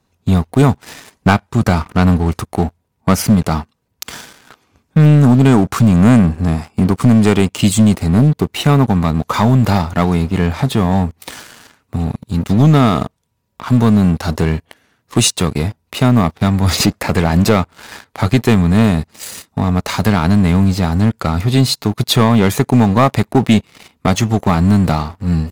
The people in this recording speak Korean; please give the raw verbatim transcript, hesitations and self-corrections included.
이었고요. 나쁘다 라는 곡을 듣고 왔습니다. 음, 오늘의 오프닝은 네, 이 높은 음절의 기준이 되는 또 피아노 건반, 뭐 가온다 라고 얘기를 하죠. 뭐 이 누구나 한 번은 다들 소시적에 피아노 앞에 한 번씩 다들 앉아 봤기 때문에 어, 아마 다들 아는 내용이지 않을까. 효진 씨도 그쵸. 열쇠구멍과 배꼽이 마주보고 앉는다. 음,